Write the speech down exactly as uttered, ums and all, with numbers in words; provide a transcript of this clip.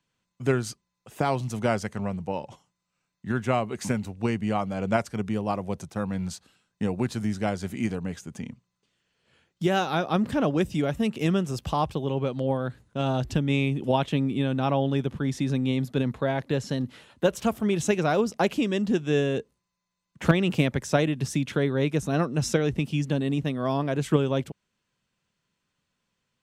there's thousands of guys that can run the ball. Your job extends way beyond that, and that's going to be a lot of what determines, you know, which of these guys, if either, makes the team. Yeah, I, I'm kind of with you. I think Emmons has popped a little bit more uh, to me watching, you know, not only the preseason games but in practice, and that's tough for me to say because I was I came into the training camp excited to see Trey Ragas, and I don't necessarily think he's done anything wrong. I just really liked